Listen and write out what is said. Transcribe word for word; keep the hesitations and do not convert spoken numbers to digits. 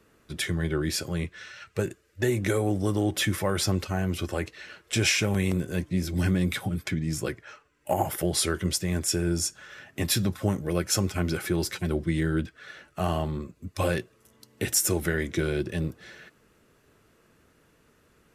the Tomb Raider recently, but they go a little too far sometimes with like just showing like these women going through these like awful circumstances, and to the point where like sometimes it feels kind of weird, um, but it's still very good. And